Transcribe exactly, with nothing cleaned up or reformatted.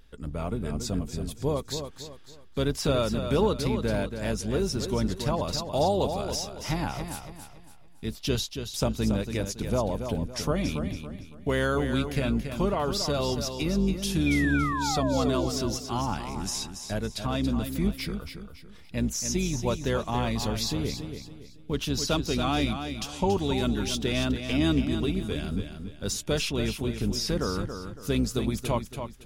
about it in some of his books, but it's an ability that, as Liz is going to tell us, all of us have. It's just, just something that gets developed and trained, where we can put ourselves into someone else's eyes at a time in the future and see what their eyes are seeing, which is something I totally understand and believe in, especially if we consider things that we've talked